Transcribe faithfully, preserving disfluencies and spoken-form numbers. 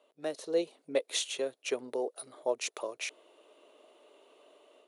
Medley, mixture, jumble and hodgepodge.